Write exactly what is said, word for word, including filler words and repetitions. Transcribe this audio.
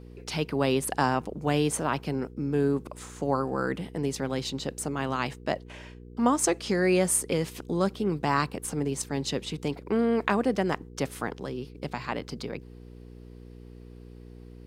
takeaways of ways that I can move forward in these relationships in my life. But I'm also curious if, looking back at some of these friendships, you think, mm, I would have done that differently if I had it to do again.